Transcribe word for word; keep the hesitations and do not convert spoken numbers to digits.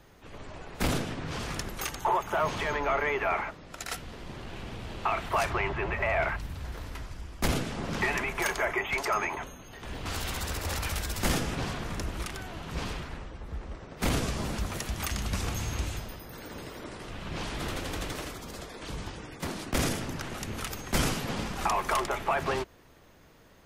Hostiles jamming our radar. Our spy plane's in the air. Enemy care package incoming. Our counter spy plane